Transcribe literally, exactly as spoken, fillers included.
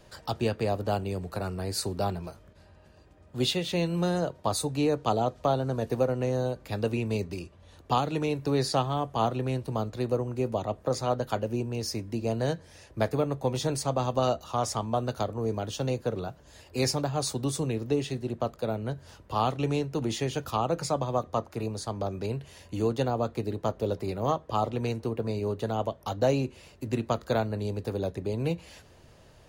අපි අපේ අවධානය යොමු කරන්නයි සූදානම. විශේෂයෙන්ම පසුගිය පළාත් පාලන මැතිවරණය කැඳවීමේදී පාර්ලිමේන්තුවේ සහ පාර්ලිමේන්තු මන්ත්‍රීවරුන්ගේ වරප්‍රසාද කඩවීමේ සිද්ධි ගැන මැතිවරණ කොමිෂන් සභාව හා සම්බන්ධ කරුණු විමර්ශනය කරලා ඒ සඳහා සුදුසු නිර්දේශ ඉදිරිපත් කරන්න පාර්ලිමේන්තු විශේෂ කාරක සභාවක් පත් කිරීම සම්බන්ධයෙන් යෝජනාවක් ඉදිරිපත් වෙලා තියෙනවා. පාර්ලිමේන්තුවට මේ යෝජනාව අදයි ඉදිරිපත් කරන්න නියමිත වෙලා තිබෙන්නේ.